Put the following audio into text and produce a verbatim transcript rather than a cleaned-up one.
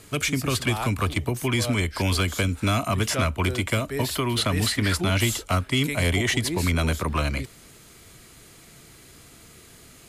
Lepším prostriedkom proti populizmu je konzekventná a vecná politika, o ktorú sa musíme snažiť a tým aj riešiť spomínané problémy.